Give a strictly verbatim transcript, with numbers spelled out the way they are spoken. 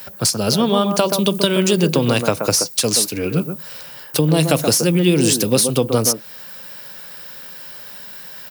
yapması lazım ama Hamit Altıntop'tan önce de Dolunay Kafkas çalıştırıyordu. Dolunay Kafkas'ı da biliyoruz işte basın toplantısı